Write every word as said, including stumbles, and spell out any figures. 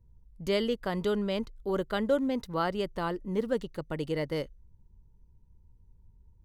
Delhi cantonment ஒரு cantonment வாரியத்தால் நிர்வகிக்கப்படுகிறது.